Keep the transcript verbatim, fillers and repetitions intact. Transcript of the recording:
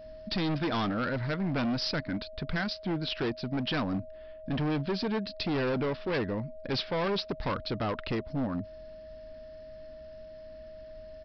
Obtained the honor of having been the second to pass through the Straits of Magellan, and to have visited Tierra del Fuego as far as the parts about Cape Horn.